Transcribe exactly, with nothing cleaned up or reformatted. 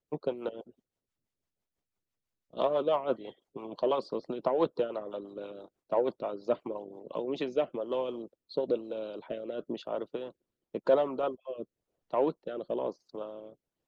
ممكن. اه لا عادي. م، خلاص اصلي اتعودت يعني على ال... اتعودت على الزحمة و... او مش الزحمة، اللي هو صوت ال- الحيوانات، مش عارف ايه الكلام ده اللي هو اتعودت يعني خلاص.